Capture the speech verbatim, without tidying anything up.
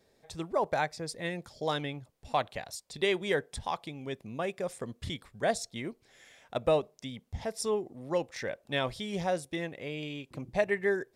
to the Rope Access and Climbing Podcast. Today we are talking with Micah from Peak Rescue about the Petzl rope trip. Now, he has been a competitor